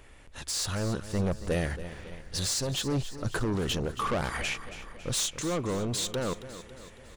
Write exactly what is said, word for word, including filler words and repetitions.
That silent thing up there is essentially a collision, a crash, a struggle in stone.